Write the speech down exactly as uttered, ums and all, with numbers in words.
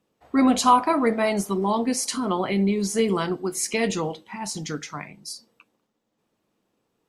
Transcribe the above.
Rumitaka remains the longest tunnel in New Zealand with scheduled passenger trains.